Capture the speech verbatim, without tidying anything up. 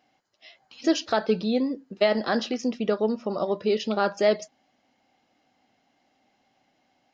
Diese Strategien werden anschließend wiederum vom Europäischen Rat selbst